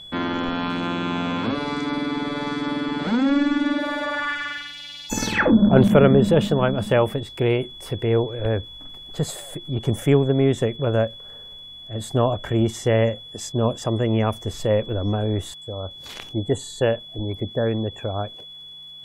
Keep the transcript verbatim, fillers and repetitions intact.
And for a musician like myself, it's great to be able to just, f you can feel the music with it. It's not a preset, it's not something you have to set with a mouse. Or you just sit and you go down the track